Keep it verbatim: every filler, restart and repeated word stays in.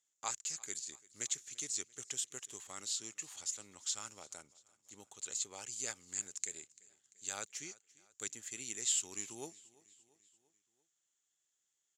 اتھ کیٛاہ کٔرزِ مےٚ چھِ فکر زِ پیٚٹھس پٮ۪ٹھ طوفانہٕ سۭتۍ چھُ فصلن نۄقصان واتان یِمو خٲطرٕ اسہِ واریاہ محنت کرے یاد چھُ یہِ پٔتمہِ پھِرِ ییٚلہِ اسہِ سورُے روو